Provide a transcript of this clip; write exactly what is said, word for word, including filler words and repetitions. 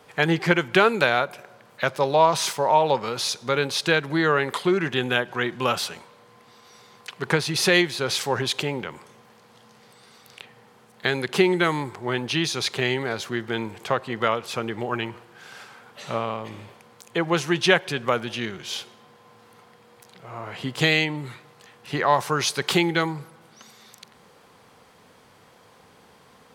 And he could have done that at the loss for all of us, but instead we are included in that great blessing because he saves us for his kingdom. And the kingdom, when Jesus came, as we've been talking about Sunday morning, um, it was rejected by the Jews. Uh, he came, he offers the kingdom.